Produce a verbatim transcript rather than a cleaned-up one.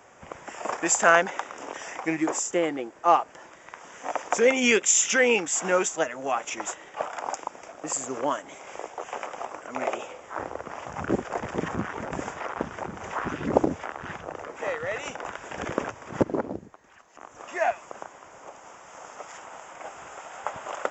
This time, I'm going to do it standing up. So any of you extreme snow slider watchers, this is the one. I'm ready. Okay, ready? Go!